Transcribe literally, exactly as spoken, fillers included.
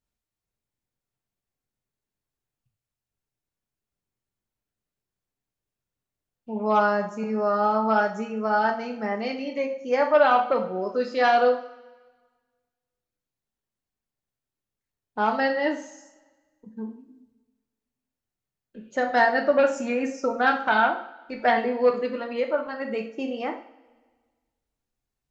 वाह जी वाह, वाह जी वाह। नहीं मैंने नहीं देखी है, पर आप तो बहुत होशियार हो। हाँ मैंने स- अच्छा मैंने तो बस यही सुना था कि पहली वो उर्दू फिल्म ये, पर मैंने देखी नहीं है।